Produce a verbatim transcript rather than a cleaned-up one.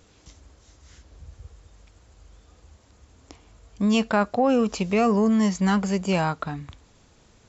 не какой у тебя лунный знак зодиака